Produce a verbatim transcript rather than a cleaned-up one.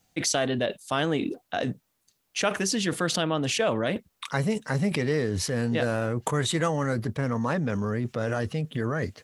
excited that finally, uh, Chuck, this is your first time on the show, right? I think I think it is. And yeah. uh, of course, you don't want to depend on my memory, but I think you're right.